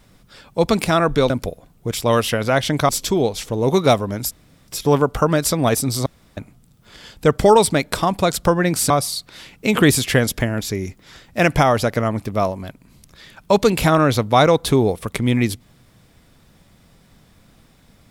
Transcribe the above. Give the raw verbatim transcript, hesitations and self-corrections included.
OpenCounter builds Simple, which lowers transaction costs, tools for local governments to deliver permits and licenses online. Their portals make complex permitting costs, increases transparency, and empowers economic development. OpenCounter is a vital tool for communities.